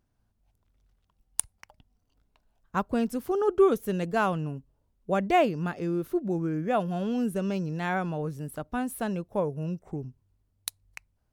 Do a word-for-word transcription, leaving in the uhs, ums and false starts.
Akwantufo no duru Senegal no, wɔdai ma ewefo bɔ wura wɔn nzɛma nyinara ma wɔdze nsapansa ne kɔɔ hɔn kurom.